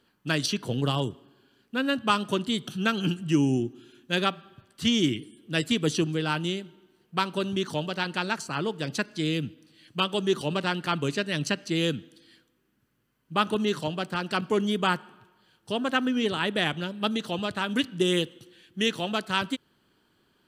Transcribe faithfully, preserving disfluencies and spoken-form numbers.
ในชีวิตของเรานั้นนั้นบางคนที่นั่งอยู่นะครับที่ในที่ประชุมเวลานี้บางคนมีของประทานการรักษาโรคอย่างชัดเจนบางคนมีของประทานการเผยชัดอย่างชัดเจนบางคนมีของประทานการปรนนิบัติของประทานไม่มีหลายแบบนะมันมีของประทานฤทธิ์เดชมีของประทานที่